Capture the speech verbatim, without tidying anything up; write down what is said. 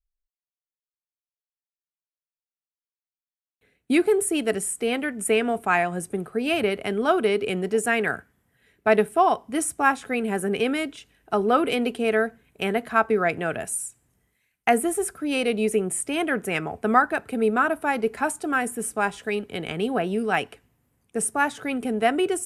You can see that a standard XAML file has been created and loaded in the designer. By default, this splash screen has an image, a load indicator, and a copyright notice. As this is created using standard XAML, the markup can be modified to customize the splash screen in any way you like. The splash screen can then be displayed